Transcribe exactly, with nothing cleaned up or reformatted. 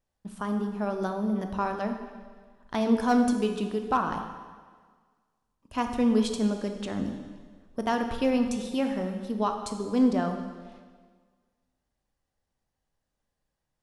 Finding her alone in the parlour, "I am come to bid you good-bye." Catherine wished him a good journey. Without appearing to hear her, he walked to the window